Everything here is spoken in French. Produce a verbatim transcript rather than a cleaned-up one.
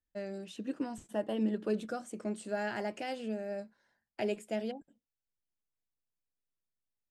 Euh, je sais plus comment ça s'appelle, mais le poids du corps, c'est quand tu vas à la cage euh, à l'extérieur.